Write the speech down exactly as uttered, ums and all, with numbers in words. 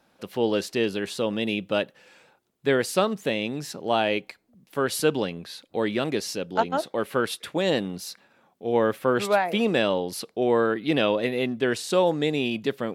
the full list is. There's so many, but there are some things like first siblings or youngest siblings uh-huh. or first twins or first right. females or, you know, and, and there's so many different